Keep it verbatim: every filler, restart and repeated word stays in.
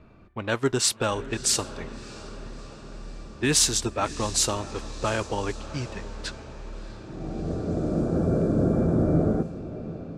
whenever the spell hits something. This is the background sound of Diabolic Edict.